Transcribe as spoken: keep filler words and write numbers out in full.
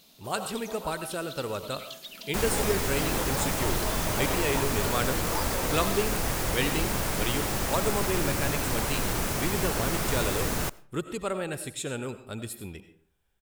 మాధ్యమిక పాఠశాల తర్వాత ఇండస్ట్రియల్ ట్రైనింగ్ ఇన్స్టిట్యూట్ ఐటీఐలో నిర్మాణం, ప్లంబింగ్, వెల్డింగ్ మరియు ఆటోమొబైల్ మెకానిక్స్ వంటి వివిధ వాణిజ్యాలలో వృత్తిపరమైన శిక్షణను అందిస్తుంది.